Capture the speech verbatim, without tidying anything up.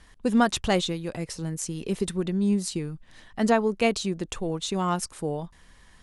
With much pleasure, Your Excellency, if it would amuse you, and I will get you the torch you ask for.